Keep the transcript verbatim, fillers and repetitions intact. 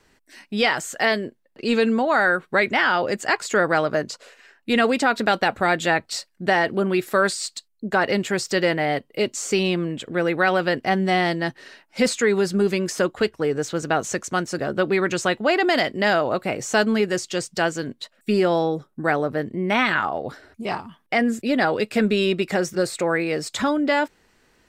Yes. And even more right now, it's extra relevant. You know, we talked about that project that when we first got interested in it, it seemed really relevant. And then history was moving so quickly. This was about six months ago that we were just like, wait a minute. No. Okay. Suddenly this just doesn't feel relevant now. Yeah. And, you know, it can be because the story is tone deaf.